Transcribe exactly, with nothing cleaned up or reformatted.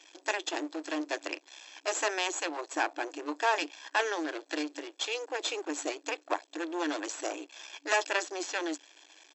trecentotrentatré. Sms WhatsApp anche vocali al numero tre tre cinque cinque sei tre quattro due nove sei. La trasmissione